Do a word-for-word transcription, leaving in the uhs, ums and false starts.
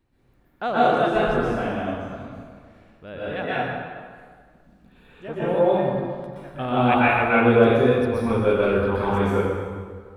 Oh, oh that's the first time now. But yeah. Yeah, yeah. yeah. Uh, I, I really liked it. It's one of the better comedies that